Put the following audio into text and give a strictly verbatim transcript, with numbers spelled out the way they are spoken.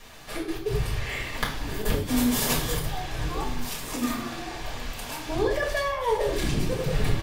Look at that!